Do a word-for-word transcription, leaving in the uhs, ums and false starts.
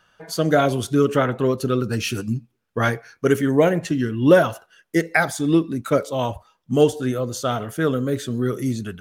some guys will still try to throw it to the left. They shouldn't, right? But if you're running to your left, it absolutely cuts off most of the other side of the field and makes them real easy to